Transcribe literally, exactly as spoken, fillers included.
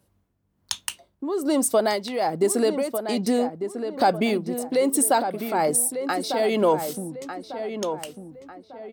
Muslims for Nigeria, they celebrate Eid Kabir with plenty sacrifice and sharing of food.